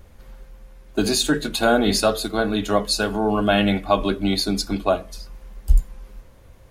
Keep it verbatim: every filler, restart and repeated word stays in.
The district attorney subsequently dropped several remaining public nuisance complaints.